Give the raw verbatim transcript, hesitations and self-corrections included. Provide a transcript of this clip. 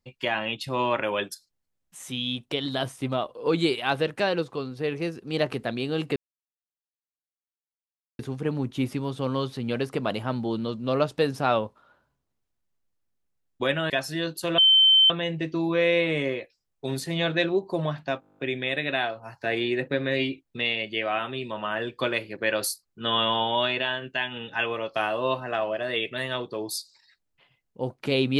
que han hecho revuelto. Sí, qué lástima. Oye, acerca de los conserjes, mira que también el que sufre muchísimo son los señores que manejan bus. ¿No, no lo has pensado? Bueno, en el caso yo solamente tuve un señor del bus como hasta primer grado, hasta ahí después me, di- me llevaba mi mamá al colegio, pero s- no eran tan alborotados a la hora de irnos en autobús. Ok,